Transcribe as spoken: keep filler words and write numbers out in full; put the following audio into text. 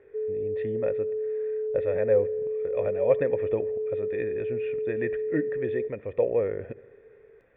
i en time. Altså, altså han er jo, og han er også nem at forstå. Altså det, jeg synes, det er lidt ynk, hvis ikke man forstår, øh,